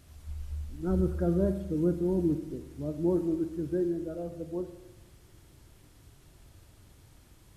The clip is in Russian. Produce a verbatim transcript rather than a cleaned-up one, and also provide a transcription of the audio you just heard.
Надо сказать, что в этой области возможно достижение гораздо больше.